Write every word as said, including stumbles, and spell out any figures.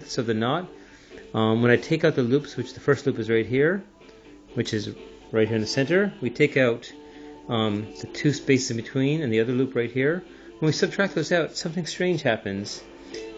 of the knot. Um, when I take out the loops, which the first loop is right here, which is right here in the center, we take out um, the two spaces in between and the other loop right here. When we subtract those out, something strange happens.